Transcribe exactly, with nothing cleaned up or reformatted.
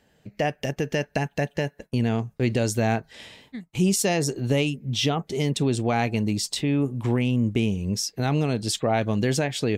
that, that, that, that, that, that, that, you know, he does that. Hmm. He says they jumped into his wagon, these two green beings, and I'm going to describe them. There's actually a